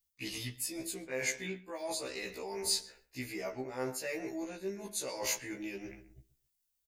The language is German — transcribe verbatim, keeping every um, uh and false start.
Beliebt sind zum Beispiel Browser-Add-ons, die Werbung anzeigen oder den Nutzer ausspionieren.